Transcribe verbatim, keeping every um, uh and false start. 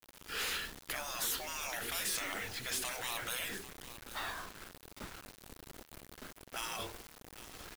Got a little swollen on your face there. Did you get stung by a bee? No.